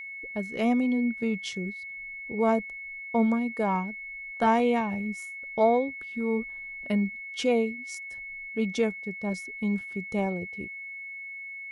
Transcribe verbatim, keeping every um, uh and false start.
as eminent virtues, what, O my God, thy eyes, all pure and chaste, rejected as infidelity.